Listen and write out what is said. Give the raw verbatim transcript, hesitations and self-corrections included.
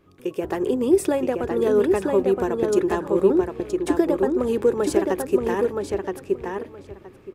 Kegiatan ini selain Kegiatan dapat menyalurkan selain hobi dapat para pecinta burung, para pecinta juga burung, dapat menghibur masyarakat sekitar, masyarakat sekitar.